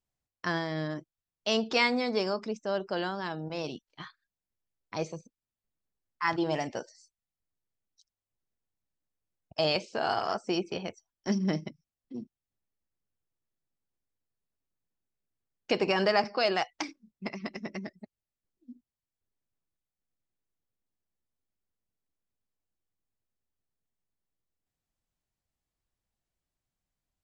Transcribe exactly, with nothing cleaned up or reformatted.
Ah, ¿en qué año llegó Cristóbal Colón a América? A eso, sí. Ah, dímelo entonces. Eso, sí, sí es eso. Que te quedan de la escuela.